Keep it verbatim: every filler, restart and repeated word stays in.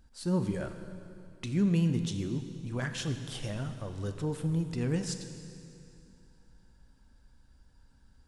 Sylvia, do you mean that you, you actually care a little for me, dearest?